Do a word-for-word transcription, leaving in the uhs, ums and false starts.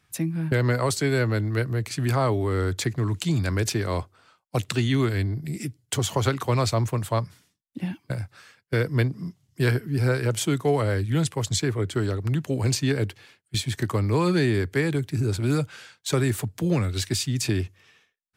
tænker jeg. Ja, men også det der, man, man, man kan sige, vi har jo øh, teknologien er med til at, at drive en, et trods alt grønnere samfund frem. Ja. ja. Øh, men jeg, vi havde, jeg har besøgt i går af Jyllandspostens chefredaktør Jakob Nybro. Han siger, at hvis vi skal gøre noget ved bæredygtighed og så videre, så er det forbrugerne, der skal sige til